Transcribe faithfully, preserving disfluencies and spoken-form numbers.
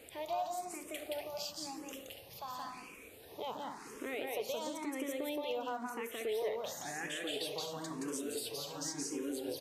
How does the torch make fire? Yeah. All right. So Dan's going to explain to you how this actually works. I actually explained to Elizabeth.